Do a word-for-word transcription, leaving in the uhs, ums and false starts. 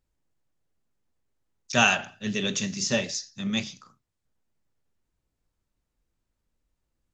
Claro, el del ochenta y seis en México.